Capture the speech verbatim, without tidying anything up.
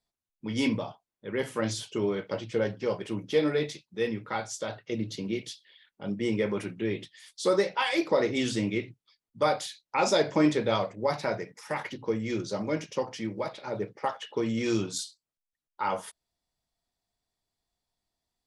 Muyimba, a reference to a particular job. It will generate, then you can't start editing it and being able to do it. So they are equally using it. But as I pointed out, what are the practical use? I'm going to talk to you, what are the practical use of